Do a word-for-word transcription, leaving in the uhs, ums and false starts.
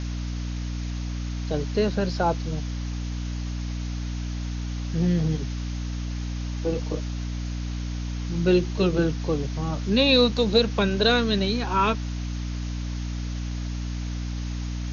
चलते हैं फिर साथ में। हम्म हम्म, बिल्कुल बिल्कुल बिल्कुल। हाँ नहीं, वो तो फिर पंद्रह में नहीं आप।